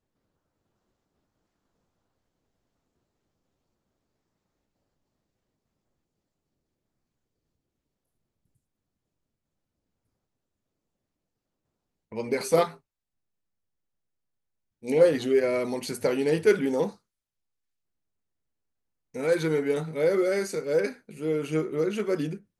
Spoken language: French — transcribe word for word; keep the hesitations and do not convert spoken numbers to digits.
Van der Sar? Ouais, il jouait à Manchester United, lui, non? Ouais, j'aimais bien. Ouais, ouais, c'est vrai. Je, je, ouais, je valide.